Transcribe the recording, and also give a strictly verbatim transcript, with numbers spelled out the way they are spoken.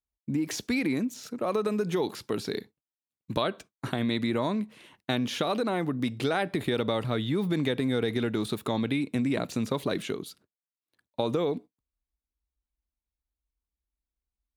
the experience rather than the jokes per se. But I may be wrong, and Shad and I would be glad to hear about how you've been getting your regular dose of comedy in the absence of live shows. Although,